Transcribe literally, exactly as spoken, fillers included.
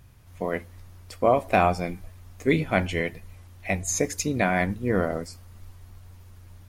for twelve thousand three hundred and sixty nine euros.